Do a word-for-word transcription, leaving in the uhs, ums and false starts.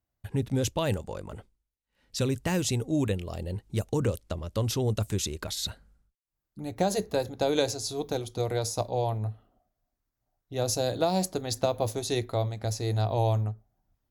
nyt myös painovoiman. Se oli täysin uudenlainen ja odottamaton suunta fysiikassa. Ne käsitteet, mitä yleisessä suhteellisuusteoriassa on, ja se lähestymistapa fysiikkaan, mikä siinä on,